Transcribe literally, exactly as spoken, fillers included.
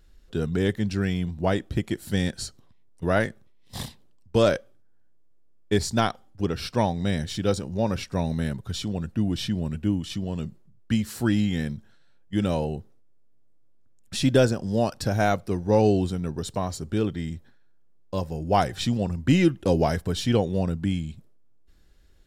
the American dream, white picket fence, right? But it's not with a strong man. She doesn't want a strong man because she want to do what she want to do. She want to be free, and, you know, she doesn't want to have the roles and the responsibility of a wife. She want to be a wife, but she don't want to be